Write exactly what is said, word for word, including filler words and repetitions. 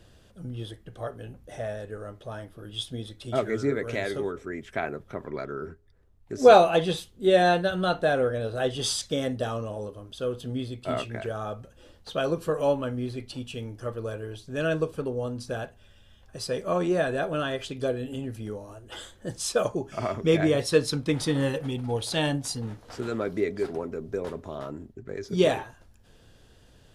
a music department head, or I'm applying for just a music teacher. Okay, so you have a category so, for each kind of cover letter. It's well, I just, yeah, no, I'm not that organized. I just scan down all of them. So it's a music teaching okay. job. So I look for all my music teaching cover letters. Then I look for the ones that I say, oh, yeah, that one I actually got an interview on. so okay. maybe I said some things in it that made more sense. And so that might be a good one to build upon, basically. Yeah.